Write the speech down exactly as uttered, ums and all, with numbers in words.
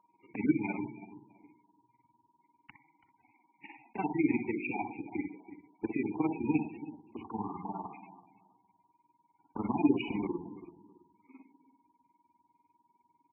Now, we may take shots at people, but see, the question is, what's going on in my life? Our mind is to move.